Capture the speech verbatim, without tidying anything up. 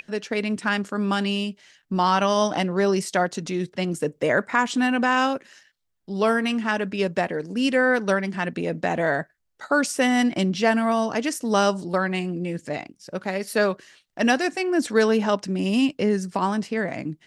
the trading time for money model and really start to do things that they're passionate about, learning how to be a better leader, learning how to be a better person in general. I just love learning new things. Okay. So another thing that's really helped me is volunteering.